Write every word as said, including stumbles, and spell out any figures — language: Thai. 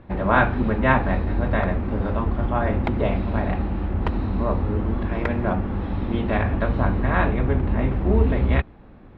แต่ว่าคือมันยากแหละเข้าใจแหละเธอก็ต้องค่อยๆชี้แจงเข้าไปแหละเพราะแบบคือไทยมันแบบมีแต่ตำสั่งหน้าอะไรเงี้ยเป็นไทยฟู้ดอะไรเงี้ย